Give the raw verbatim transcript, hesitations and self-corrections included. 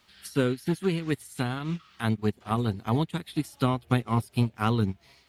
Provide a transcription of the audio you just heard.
So since we're here with Sam and with Alan, I want to actually start by asking Alan